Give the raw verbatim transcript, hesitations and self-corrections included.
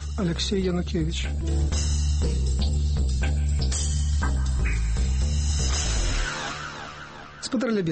Алексей Янукевич. Спотребили.